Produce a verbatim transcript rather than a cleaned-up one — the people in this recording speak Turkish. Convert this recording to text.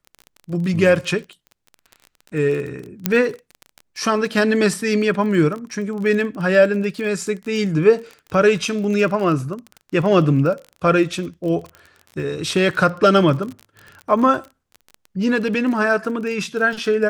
Bu bir gerçek. Ee, ve şu anda kendi mesleğimi yapamıyorum. Çünkü bu benim hayalimdeki meslek değildi ve para için bunu yapamazdım. Yapamadım da. Para için o e, şeye katlanamadım. Ama yine de benim hayatımı değiştiren şeyler